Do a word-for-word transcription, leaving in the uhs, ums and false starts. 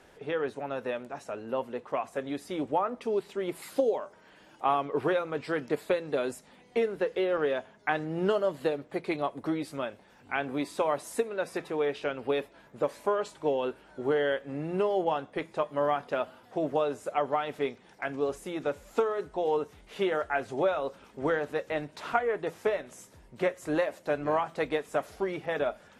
Here is one of them. That's a lovely cross. And you see one, two, three, four um, Real Madrid defenders in the area, and none of them picking up Griezmann. And we saw a similar situation with the first goal, where no one picked up Morata, who was arriving. And we'll see the third goal here as well, where the entire defense gets left and Morata gets a free header.